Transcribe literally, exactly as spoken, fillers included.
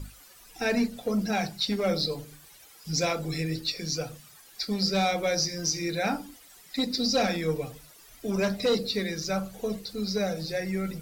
ariko nta kibazo nzaguherekeza tuzabaza inzira ntituzayoba uratekereza ko tuzajyayo